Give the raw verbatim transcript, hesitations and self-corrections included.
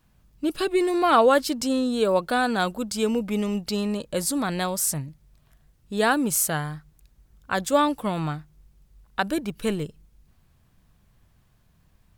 Nipa binom a wɔagye din yie wɔ Ghana agodie mu binom din ne Azumah Nelson, Yaa Misa, Adwoa Nkrumah, Abedi Pele.